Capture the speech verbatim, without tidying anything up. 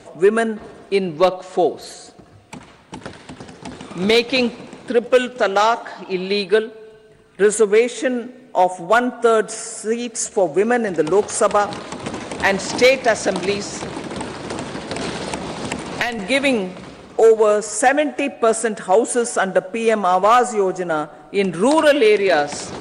women in workforce, making triple talaq illegal, reservation of one-third seats for women in the Lok Sabha and state assemblies, and giving over seventy percent houses under P M Awas Yojana in rural areas